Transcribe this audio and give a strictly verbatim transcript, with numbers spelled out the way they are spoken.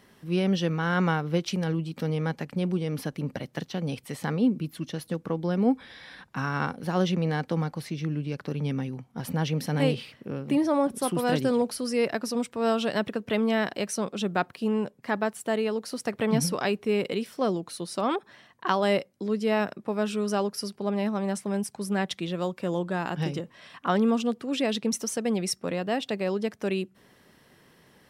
viem, že mám a väčšina ľudí to nemá, tak nebudem sa tým pretrčať, nechce sa mi byť súčasťou problému a záleží mi na tom, ako si žijú ľudia, ktorí nemajú a snažím sa na Hej, nich uh, tým som len chcela sústrediť. Povedať, že ten luxus je, ako som už povedala, že napríklad pre mňa, jak som, že babkin kabát starý je luxus, tak pre mňa mm-hmm. sú aj tie rifle luxusom, ale ľudia považujú za luxus podľa mňa hlavne na Slovensku značky, že veľké logá a teda. A oni možno túžia, že kým si to sebe nevysporiadaš, tak aj ľudia, ktorí